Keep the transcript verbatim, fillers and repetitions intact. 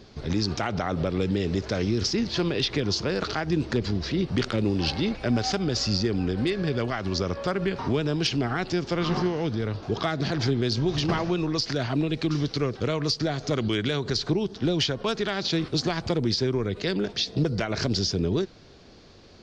لازم تعدى على البرلمان للتغيير سيد، ثم اشكال صغير قاعدين نتلافوا فيه بقانون جديد، اما ثم سيزيام الميم هذا وعد وزاره التربيه وانا مش معاتي نتراجع في وعودي راه، وقاعد نحل في الفيسبوك جماعه وين الاصلاح عملوا لنا كل البترول، راهو الاصلاح التربوي لا هو كسكروت لا هو شاباتي لا حتى شيء، الاصلاح التربوي يسيروره كامله باش تمد على خمس سنوات.